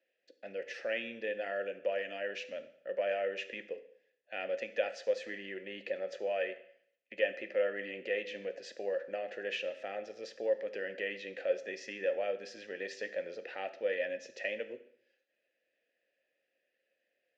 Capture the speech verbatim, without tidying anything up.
and they're trained in Ireland by an Irishman or by Irish people. Um, I think that's what's really unique, and that's why, again, people are really engaging with the sport. Non-traditional fans of the sport, but they're engaging because they see that, wow, this is realistic and there's a pathway and it's attainable.